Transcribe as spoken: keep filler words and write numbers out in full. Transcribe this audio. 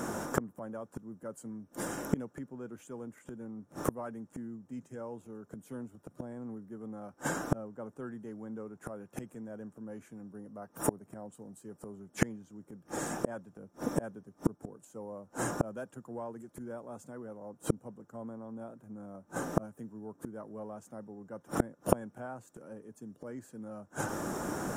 come to find out that we've got some, you know, people that are still interested in providing few details or concerns with the plan, and we've given a, uh, we've got a thirty day window to try to take in that information and bring it back before the council and see if those are changes we could add to the add to the report. So uh, uh, that took a while to get through that last night. We had all, some public comment on that, and uh, I think we worked through that well last night. But we got the plan, plan passed. Uh, it's in place, and. Uh,